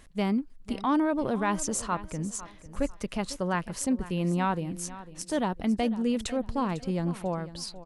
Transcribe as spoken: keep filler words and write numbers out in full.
Then, the Honorable Erastus Hopkins, quick to catch the lack of sympathy in the audience, stood up and begged leave to reply to young Forbes.